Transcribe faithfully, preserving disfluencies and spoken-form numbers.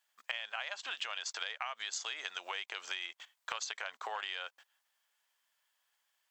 And I asked her to join us today, obviously, in the wake of the Costa Concordia